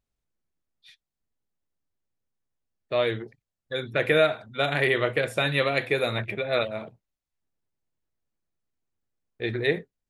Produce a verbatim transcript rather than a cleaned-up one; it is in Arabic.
طيب انت كده، لا هيبقى كده ثانية بقى كده انا كده. الايه؟